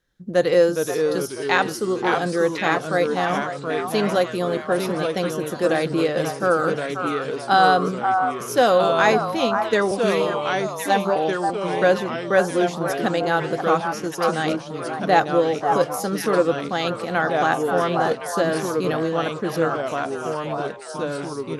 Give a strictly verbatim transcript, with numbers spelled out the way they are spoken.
that is, that is just absolutely, absolutely under attack under right now. Right Seems now. like the only person Seems that like thinks it's a good idea is her. Um, so um, I think there will so be several res resolutions coming out of the caucuses tonight that will put some sort of a plank in our platform that says, you know, we want to preserve platform that says,